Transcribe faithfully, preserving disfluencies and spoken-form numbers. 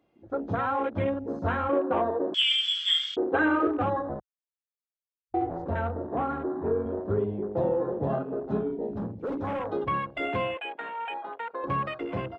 The town again, sound off, sound off. Count one, two, three, four, one, two, three, four.